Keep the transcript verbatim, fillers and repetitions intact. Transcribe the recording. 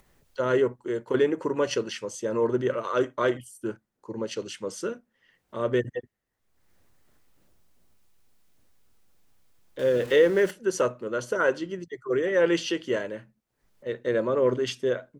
Daha yok. E, koloni kurma çalışması. Yani orada bir ay, ay üstü kurma çalışması. A B D e, E M F de satmıyorlar. Sadece gidecek oraya yerleşecek yani. E- Eleman orada işte